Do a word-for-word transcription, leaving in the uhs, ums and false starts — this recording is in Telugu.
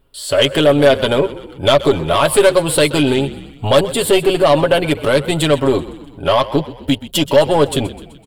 సైకిల్ అమ్మే అతను నాకు నాసిరకపు సైకిల్ని మంచి సైకిల్గా అమ్మడానికి ప్రయత్నించినప్పుడు నాకు పిచ్చి కోపం వచ్చింది.